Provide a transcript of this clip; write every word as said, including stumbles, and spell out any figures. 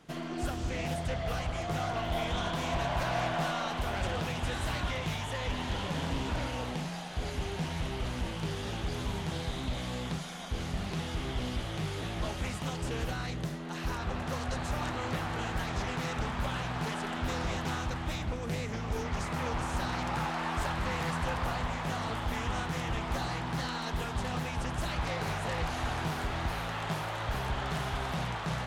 Some fears to blame you though I feel I need a game now. Don't tell me to take it easy. Oh please not today. I haven't got the time or inclination in the rain. There's a million other people here who all just feel the same. Some fears to blame you though I feel I'm in a game now. Don't tell me to take it easy.